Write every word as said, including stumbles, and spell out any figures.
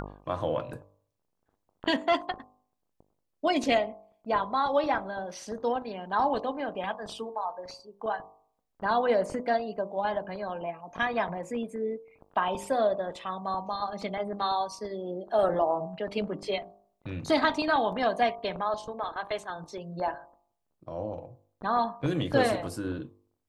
蛮好玩的。我以前养猫，我养了十多年，然后我都没有给它们梳毛的习惯。然后我有一次跟一个国外的朋友聊，他养的是一只白色的长毛猫，而且那只猫是耳聋，就听不见。嗯，所以他听到我没有在给猫梳毛，他非常惊讶。哦，然后可是米克斯不是